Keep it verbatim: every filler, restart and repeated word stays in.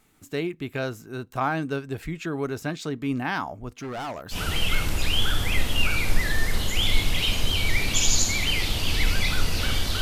State, because the time, the, the future would essentially be now with Drew Allers.